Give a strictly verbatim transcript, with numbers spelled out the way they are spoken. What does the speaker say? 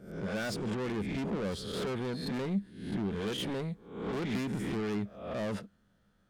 The vast majority of people are subservient to me, to enrich me, would be the theory of